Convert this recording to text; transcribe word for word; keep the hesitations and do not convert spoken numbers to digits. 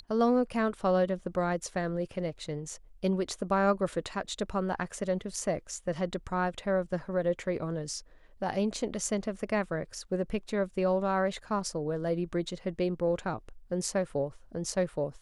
A long account followed of the bride's family connections, in which the biographer touched upon the accident of sex that had deprived her of the hereditary honours, the ancient descent of the Gavericks, with a picture of the old Irish castle where Lady Bridget had been brought up, and so forth, and so forth.